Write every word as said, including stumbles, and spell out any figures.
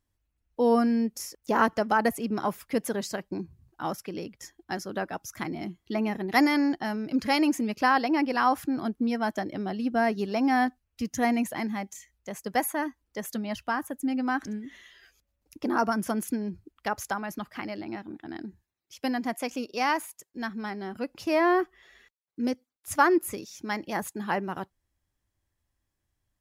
Und ja, da war das eben auf kürzere Strecken ausgelegt. Also da gab es keine längeren Rennen. Ähm, im Training sind wir klar länger gelaufen und mir war dann immer lieber, je länger die Trainingseinheit, desto besser, desto mehr Spaß hat es mir gemacht. Mhm. Genau, aber ansonsten gab es damals noch keine längeren Rennen. Ich bin dann tatsächlich erst nach meiner Rückkehr mit zwanzig meinen ersten Halbmarathon